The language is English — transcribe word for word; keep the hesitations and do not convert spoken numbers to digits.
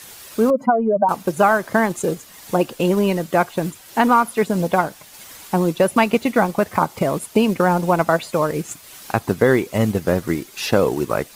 We will tell you about bizarre occurrences like alien abductions and monsters in the dark. And we just might get you drunk with cocktails themed around one of our stories. At the very end of every show, we like